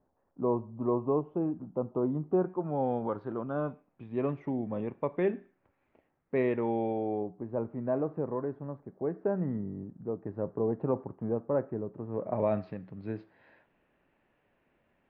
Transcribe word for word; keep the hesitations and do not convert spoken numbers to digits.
Los, los dos, eh, tanto Inter como Barcelona, pues, dieron su mayor papel, pero pues al final los errores son los que cuestan y lo que se aprovecha la oportunidad para que el otro so- avance. Entonces,